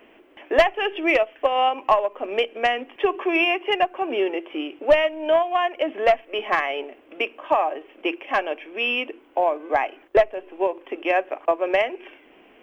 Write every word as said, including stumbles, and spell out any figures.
Let us reaffirm our commitment to creating a community where no one is left behind because they cannot read or write. Let us work together, government,